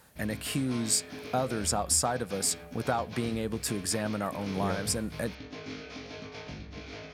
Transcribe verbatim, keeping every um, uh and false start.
and accuse others outside of us without being able to examine our own lives. Yeah. And, and